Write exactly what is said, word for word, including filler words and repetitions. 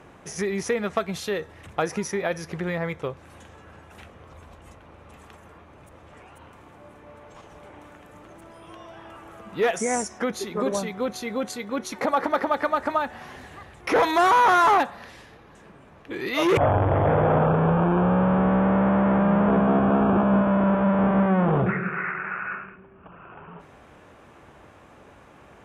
He's saying the fucking shit. I just keep saying, I just keep feeling Jaimito. Yes! Yes! Gucci, Gucci, Gucci, Gucci, Gucci. Come on, come on, come on, come on, come on! Come on! Yeah.